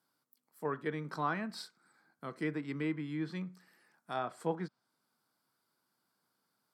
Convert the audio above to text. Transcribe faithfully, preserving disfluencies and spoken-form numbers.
for getting clients, okay, that you may be using. Uh, focus